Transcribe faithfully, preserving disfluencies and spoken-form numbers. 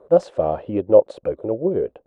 Thus far he had not spoken a word.